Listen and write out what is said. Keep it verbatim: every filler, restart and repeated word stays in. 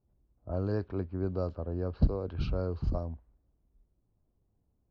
олег ликвидатор, я все решаю сам.